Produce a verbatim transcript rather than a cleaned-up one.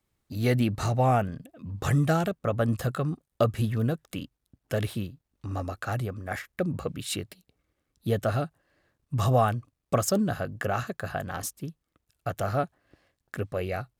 यदि भवान् भण्डारप्रबन्धकम् अभियुनक्ति तर्हि मम कार्यं नष्टं भविष्यति, यतः भवान् प्रसन्नः ग्राहकः नास्ति, अतः कृपया